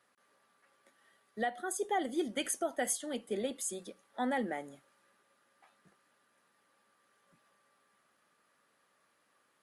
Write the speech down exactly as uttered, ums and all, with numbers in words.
La principale ville d'exportation était Leipzig, en Allemagne.